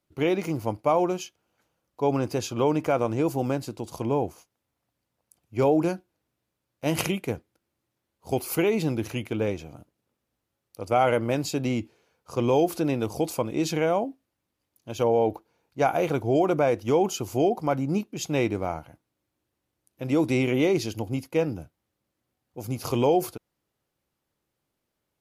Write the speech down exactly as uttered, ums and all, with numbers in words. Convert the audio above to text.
prediking van Paulus komen in Thessalonica dan heel veel mensen tot geloof. Joden en Grieken. Godvrezende Grieken lezen we. Dat waren mensen die geloofden in de God van Israël. En zo ook ja, eigenlijk hoorden bij het Joodse volk, maar die niet besneden waren. En die ook de Heer Jezus nog niet kenden. Of niet geloofden.